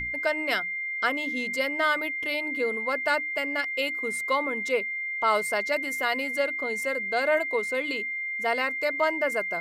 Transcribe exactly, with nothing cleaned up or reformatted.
कन्या आनी ही जेन्ना आमी ट्रेन घेवन वतात तेन्ना एक हुस्को म्हणजे पावसाच्या दिसांनी जर खंयसर दरड कोसळ्ळी जाल्यार तें बंद जाता.